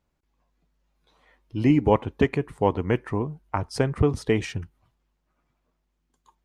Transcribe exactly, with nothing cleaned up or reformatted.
Lee bought a ticket for the Metro at Central Station.